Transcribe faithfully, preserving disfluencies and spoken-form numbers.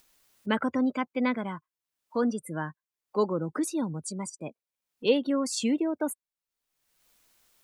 誠に勝手ながら、本日は午後ろくじをもちまして、営業終了と